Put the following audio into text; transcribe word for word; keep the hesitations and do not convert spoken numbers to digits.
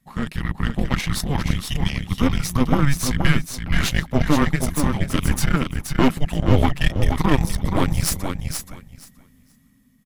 Хакеры при помощи сложной химии пытались добавить себе лишних полтора месяца долголетия футурологи и трансгуманисты.